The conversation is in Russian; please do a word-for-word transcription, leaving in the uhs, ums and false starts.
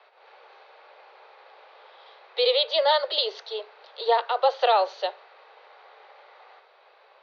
Переведи на английский. Я обосрался.